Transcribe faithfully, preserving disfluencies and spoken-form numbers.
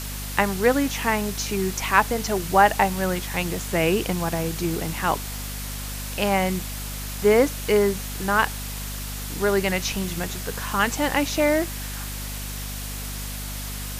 I'm really trying to tap into what I'm really trying to say and what I do and help. And this is not really going to change much of the content I share,